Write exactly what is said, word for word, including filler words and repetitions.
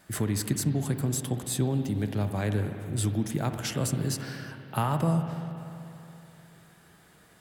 vor die Skizzenbuchrekonstruktion, die mittlerweile so gut wie abgeschlossen ist. Aber